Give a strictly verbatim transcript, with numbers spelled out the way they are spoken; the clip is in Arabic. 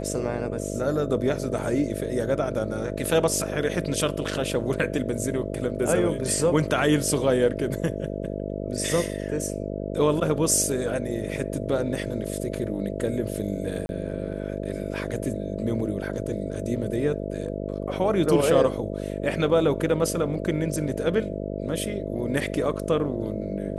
بيحصل معانا بس. لا لا ده بيحصل، ده حقيقي ف- يا جدع، ده انا كفايه بس ريحه نشاره الخشب وريحه البنزين والكلام ده ايوه زمان بالظبط. وانت عيل صغير كده. بالظبط تسلم. والله بص، يعني حته بقى ان احنا نفتكر ونتكلم في ال- الحاجات الميموري والحاجات القديمه ديت، حوار يطول روقان. شرحه. احنا بقى لو كده مثلا ممكن ننزل نتقابل، ماشي، ونحكي اكتر ون...